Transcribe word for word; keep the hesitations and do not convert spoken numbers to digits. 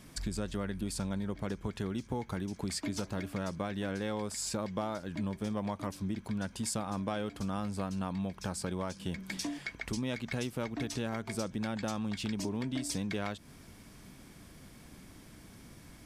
Msikilizaji wa Radio Isanganiro pale pote ulipo, karibu kuisikiliza taarifa ya habari ya leo saba Novemba mwaka elfu mbili kumi na tisa ambayo tunaanza na muktasari wake. Tume ya kitaifa ya kutetea haki za binadamu nchini Burundi sende